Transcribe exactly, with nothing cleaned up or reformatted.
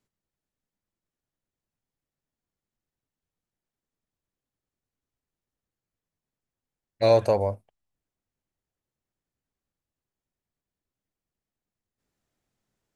اه طبعا.